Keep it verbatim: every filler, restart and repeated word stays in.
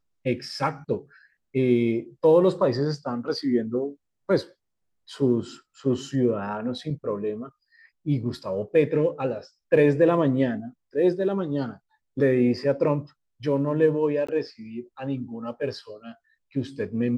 Exacto. Eh, todos los países están recibiendo, pues, sus, sus ciudadanos sin problema. Y Gustavo Petro a las tres de la mañana, tres de la mañana, le dice a Trump, yo no le voy a recibir a ninguna persona que usted me